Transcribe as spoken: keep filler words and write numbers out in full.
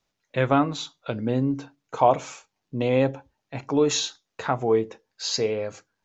Evans yn mynd, corff, neb, eglwys, cafwyd, sef.